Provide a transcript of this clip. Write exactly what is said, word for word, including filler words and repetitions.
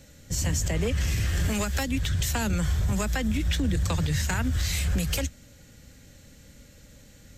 s'installer. On ne voit pas du tout de femmes, on ne voit pas du tout de corps de femmes, mais quelques